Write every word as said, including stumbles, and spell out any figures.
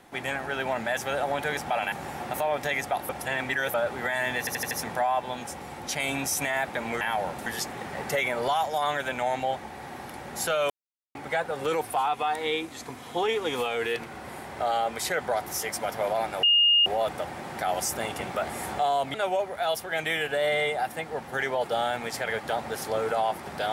We didn't really want to mess with it. It only took us about an hour. I thought it would take us about ten meters, but we ran into some problems. Chain snapped and we were an hour. We're just taking a lot longer than normal. So we got the little five by eight just completely loaded. Um, we should have brought the six by twelve. I don't know what the fuck I was thinking, but um, you know what else we're gonna do today? I think we're pretty well done. We just gotta go dump this load off the dump.